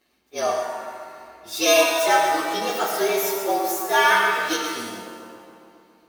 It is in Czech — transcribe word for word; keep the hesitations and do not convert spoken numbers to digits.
Jo, že třeba Burkině Faso je spousta dětí,